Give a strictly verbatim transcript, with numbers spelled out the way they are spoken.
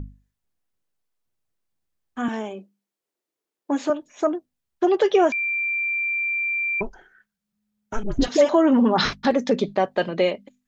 はい。ま、そのそのその時はあの、女性ホルモンはある時ってあったので